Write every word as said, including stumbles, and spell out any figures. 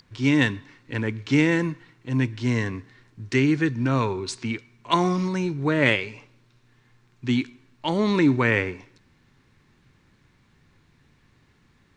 Again and again and again, David knows the only way, the only way